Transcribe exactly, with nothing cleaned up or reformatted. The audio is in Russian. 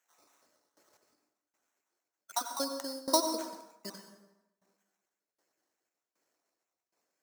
Какой ты опыт.